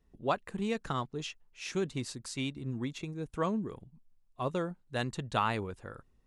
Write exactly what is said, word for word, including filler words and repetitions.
What could he accomplish should he succeed in reaching the throne room, other than to die with her?